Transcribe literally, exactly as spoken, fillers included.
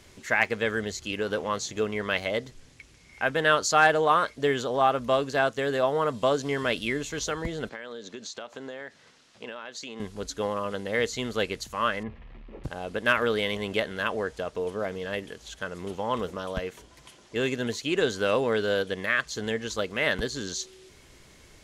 track of every mosquito that wants to go near my head. I've been outside a lot. There's a lot of bugs out there. They all want to buzz near my ears for some reason. Apparently there's good stuff in there. You know, I've seen what's going on in there. It seems like it's fine, uh, but not really anything getting that worked up over. I mean, I just kind of move on with my life. You look at the mosquitoes, though, or the, the gnats, and they're just like, man, this is